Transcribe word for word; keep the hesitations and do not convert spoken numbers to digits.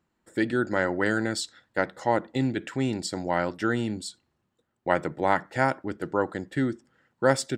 Figured my awareness got caught in between some wild dreams. Why the black cat with the broken tooth rested